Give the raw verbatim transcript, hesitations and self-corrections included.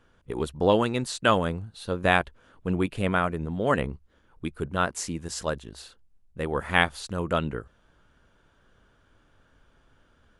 It was blowing and snowing so that when we came out in the morning, we could not see the sledges. They were half snowed under.